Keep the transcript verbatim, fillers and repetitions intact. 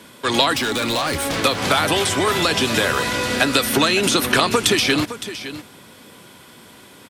were larger than life. The battles were legendary, and the flames of competition